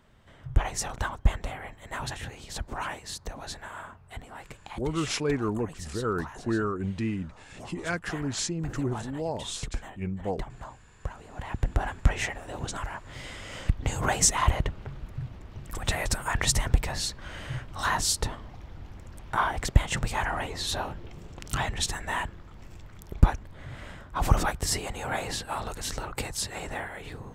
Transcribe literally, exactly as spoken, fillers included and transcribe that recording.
But I settled down with Pandaren, and I was actually surprised there wasn't uh, any, like, Warder Slater looked very queer indeed. He actually seemed to have lost in bulk. I don't know probably what happened, but I'm pretty sure that there was not a new race added. Which I don't understand because last uh, expansion we got a race, so I understand that. But I would have liked to see a new race. Oh, look, it's little kids. Hey there, are you